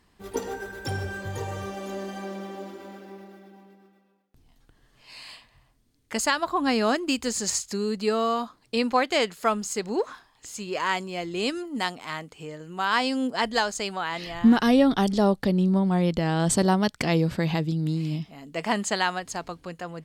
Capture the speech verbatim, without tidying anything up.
Kasama ko ngayon dito sa studio, imported from Cebu, si Anya Lim ng Anthill. Maayong adlaw sa imo, Anya. Maayong adlaw kanimo, Maridel. Salamat kayo for having me. Yan, daghan salamat sa pagpunta mo